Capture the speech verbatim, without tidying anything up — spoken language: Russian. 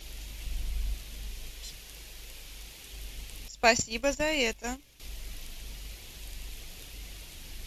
Спасибо за это.